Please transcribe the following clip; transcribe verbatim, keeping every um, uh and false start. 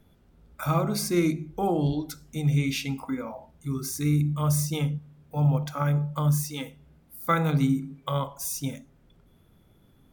How to say old in Haitian Creole? You will say ancien. One more time, ancien. Finally, ancien.